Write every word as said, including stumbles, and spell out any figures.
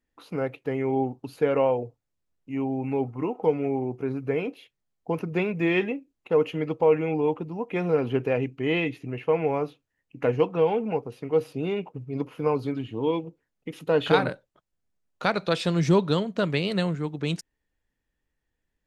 né, que tem o, o Serol e o Nobru como presidente, contra o Dendele, que é o time do Paulinho Louco e do Luqueza, né, do G T R P, streamers famosos, que tá jogando, irmão, tá cinco a cinco, indo pro finalzinho do jogo. O que que você tá achando? Cara, cara, tô achando um jogão também, né? Um jogo bem